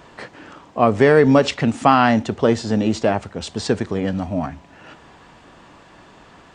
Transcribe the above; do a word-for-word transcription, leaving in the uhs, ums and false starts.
are very much confined to places in East Africa, specifically in the Horn.